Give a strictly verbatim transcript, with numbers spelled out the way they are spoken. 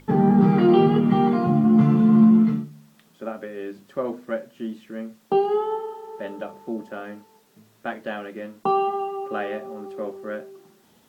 So that bit is twelfth fret G string, bend up full tone, back down again, play it on the twelfth fret,